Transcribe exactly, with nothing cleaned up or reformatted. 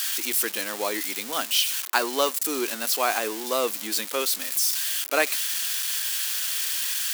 to eat for dinner while you're eating lunch. I love food, and that's why I love using Postmates. But I...